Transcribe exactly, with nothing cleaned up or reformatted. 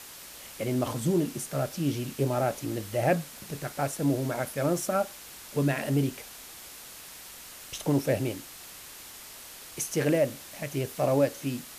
يعني المخزون الاستراتيجي الإماراتي من الذهب تتقاسمه مع فرنسا ومع أمريكا، باش تكونوا فاهمين. استغلال هذه الثروات في